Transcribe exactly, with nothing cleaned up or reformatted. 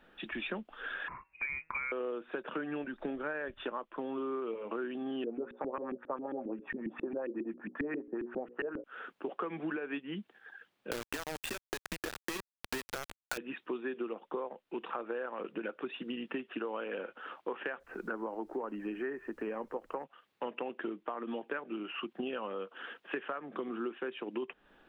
institutions. Euh, cette réunion du Congrès, qui, rappelons-le, réunit neuf cent vingt-cinq membres issus du Sénat et des députés, était essentielle pour, comme vous l'avez dit, euh, garantir cette liberté d'État à disposer de leur corps au travers de la possibilité qu'il aurait euh, offerte d'avoir recours à l'I V G. C'était important en tant que parlementaire de soutenir euh, ces femmes, comme je le fais sur d'autres